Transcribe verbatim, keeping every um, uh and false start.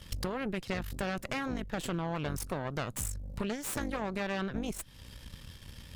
Rektor bekräftar att en i personalen skadats. Polisen jagar en miss...